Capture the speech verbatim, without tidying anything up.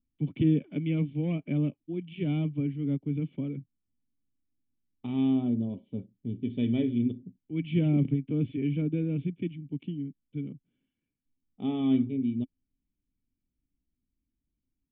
Porque a minha avó, ela odiava jogar coisa fora. Ai, nossa, eu já imagino. Odiava. Então, assim, eu já ela sempre pedi um pouquinho, entendeu? Ah, entendi.